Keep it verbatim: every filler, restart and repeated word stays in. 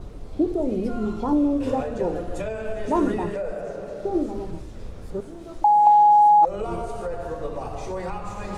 미토이 장롱 기다리고 남다 좀 나가. The last spread from the back, showing hamstrings